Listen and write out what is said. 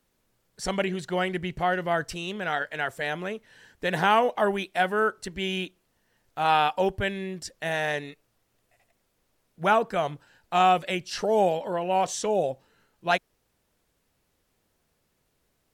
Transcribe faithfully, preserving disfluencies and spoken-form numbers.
somebody who's going to be part of our team and our and our family, then how are we ever to be uh, opened and welcome of a troll or a lost soul like